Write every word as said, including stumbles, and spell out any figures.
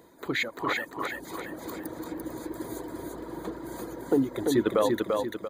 Push up, push up, push up, push up. And you can see the belt.